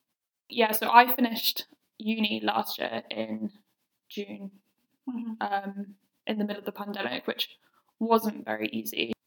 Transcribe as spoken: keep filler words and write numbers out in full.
yeah, so I finished uni last year in June, mm-hmm. um, in the middle of the pandemic, which wasn't very easy.